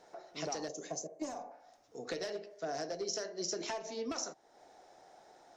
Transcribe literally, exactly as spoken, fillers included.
حتى لا تحاسب بها. وكذلك فهذا ليس ليس الحال في مصر.